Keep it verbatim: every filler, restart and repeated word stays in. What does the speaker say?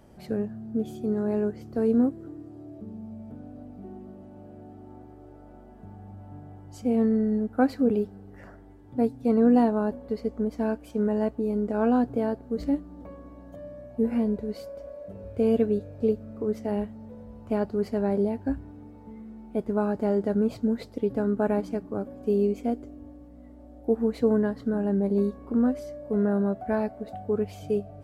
sul, mis sinu elus toimub. See on kasulik väikene ülevaatus, et me saaksime läbi enda alateadvuse ühendust terviklikkuse teadvuse väljaga, et vaadelda, mis mustrid on parasjagu aktiivsed, kuhu suunas me oleme liikumas, kui me oma praegust kurssi